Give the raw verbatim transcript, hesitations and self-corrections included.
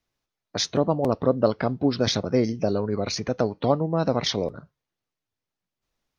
Es troba molt a prop del campus de Sabadell de la Universitat Autònoma de Barcelona.